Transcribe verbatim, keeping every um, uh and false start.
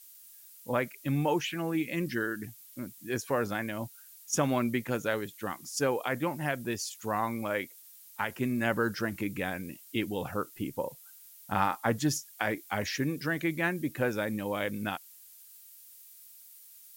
like emotionally injured, as far as I know, someone because I was drunk. So I don't have this strong, like, I can never drink again. It will hurt people. Uh, I just, I, I shouldn't drink again because I know I'm not